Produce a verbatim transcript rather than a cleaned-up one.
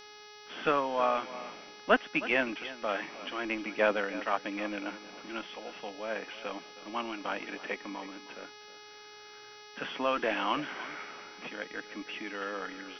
So uh, let's begin just by joining together and dropping in in a, in a soulful way. So I want to invite you to take a moment to, to slow down. If you're at your computer or your